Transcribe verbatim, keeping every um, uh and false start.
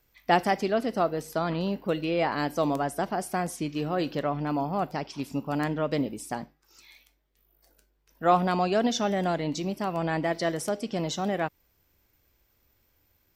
در تعطیلات تابستانی کلیه اعضا موظف هستند سی دی هایی که راهنماها تکلیف می‌کنند را بنویسند. راهنمایان شال نارنجی می توانند در جلساتی که نشان رفت